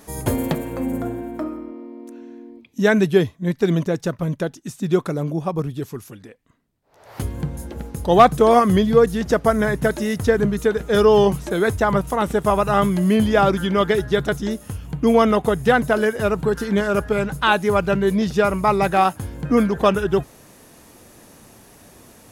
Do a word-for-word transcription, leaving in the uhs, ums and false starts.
yande joy no terminta capantat studio kalangu habaruje fulfulde ko watto milioji capanna tati ceede mbiteede euro se weccama français fa waɗa milliarduji noga e jeetati ɗum wonno ko dental Europe ko ci Union européenne aadi waddande Niger mballaga ɗum du kono e dow